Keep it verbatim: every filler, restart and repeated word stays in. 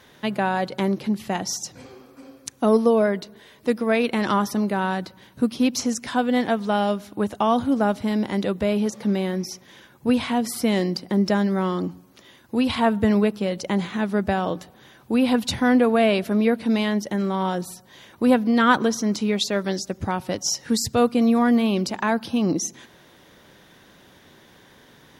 my God and confessed, O Lord, the great and awesome God, who keeps his covenant of love with all who love him and obey his commands, we have sinned and done wrong. We have been wicked and have rebelled. We have turned away from your commands and laws. We have not listened to your servants, the prophets, who spoke in your name to our kings.